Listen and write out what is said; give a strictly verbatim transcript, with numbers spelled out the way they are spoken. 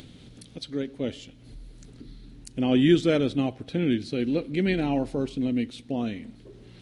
That's a great question. And I'll use that as an opportunity to say, look, give me an hour first and let me explain.